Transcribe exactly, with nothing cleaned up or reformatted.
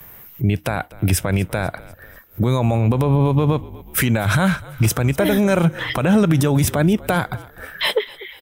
Nita, Gispanita. Gue ngomong beb beb beb beb Vina, hah? Gispanita denger. Padahal lebih jauh Gispanita.